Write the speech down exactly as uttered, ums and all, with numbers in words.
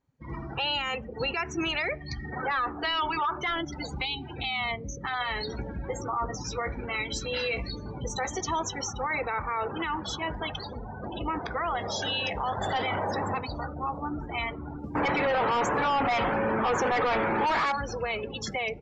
and we got to meet her. Yeah, so we walked down into this bank, and um, this mom is just working there, and she just starts to tell us her story about how, you know, she has like a few month girl, and she all of a sudden starts having heart problems, and they have to go to the hospital, and then all of a sudden they're going four hours away each day